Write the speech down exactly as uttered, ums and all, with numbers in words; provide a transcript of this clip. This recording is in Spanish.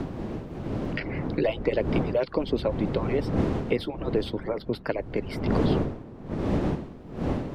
La interactividad con sus auditores es uno de sus rasgos característicos.